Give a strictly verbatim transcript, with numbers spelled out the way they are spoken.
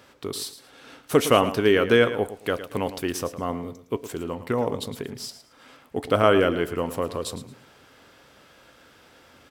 förs fram till vd och att på något vis att man uppfyller de kraven som finns. Och det här gäller ju för de företag som